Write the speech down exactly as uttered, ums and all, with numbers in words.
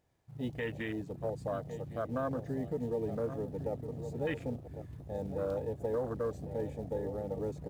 E K Gs, a pulse ox, a capnometry. You couldn't really measure the depth of the sedation, and uh, if they overdosed the patient, they ran a risk of